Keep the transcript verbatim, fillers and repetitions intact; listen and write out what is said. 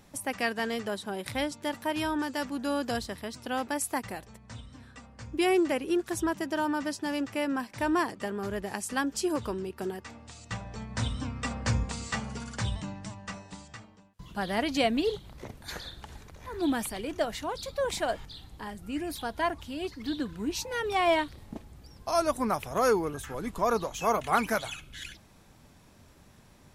بسته کردن داشهای خشت در قریه آمده بود و داش خشت را بسته کرد. بیاییم در این قسمت دراما بشنویم که محکمه در مورد اسلم چی حکم می کند. پدر جمیل، اما مسئله داشها چطور شد؟ از دیروز فتر که هیچ دود و بویش نمیایه. حال خود نفرای ولسوالی کار داشها را بند کردن.